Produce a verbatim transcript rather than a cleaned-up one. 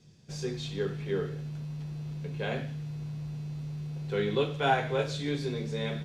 Six-year period, okay? So you look back, let's use an example.